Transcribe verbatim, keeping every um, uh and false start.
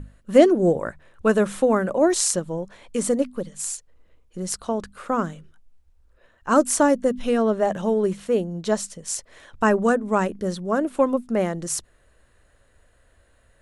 Then war, whether foreign or civil, is iniquitous. It is called crime. Outside the pale of that holy thing, justice, by what right does one form of man display